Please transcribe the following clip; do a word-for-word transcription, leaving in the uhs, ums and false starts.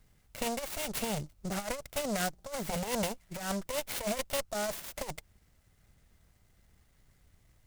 खिंडसी झील भारत के नागपुर जिले में रामटेक शहर के पास स्थित